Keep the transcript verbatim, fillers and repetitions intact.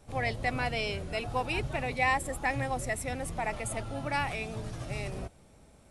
Por el tema de, del COVID, pero ya se están negociaciones para que se cubra en, en